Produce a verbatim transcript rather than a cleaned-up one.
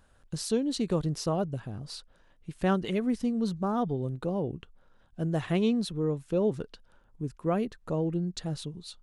As soon as he got inside the house, he found everything was marble and gold, and the hangings were of velvet with great golden tassels.